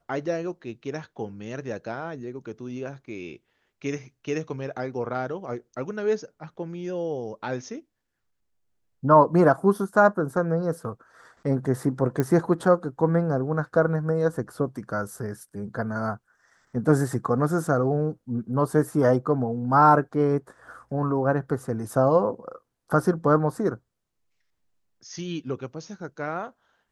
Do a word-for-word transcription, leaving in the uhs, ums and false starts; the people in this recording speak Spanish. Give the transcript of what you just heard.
¿Hay algo que quieras comer de acá? ¿Hay algo que tú digas que quieres, quieres comer algo raro? ¿Al- ¿Alguna vez has comido alce? No, mira, justo estaba pensando en eso, en que sí, porque sí he escuchado que comen algunas carnes medias exóticas, este, en Canadá. Entonces, si conoces algún, mm, no sé si hay como un market, un lugar especializado, fácil podemos ir. Sí, lo que pasa es que acá